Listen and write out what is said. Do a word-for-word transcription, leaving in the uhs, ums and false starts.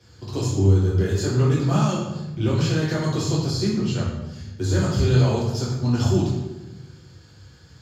כוס, הוא בעצם לא נגמר, לא משנה כמה כוסות תשים לו שם. וזה מתחיל להיראות קצת כמו נכות.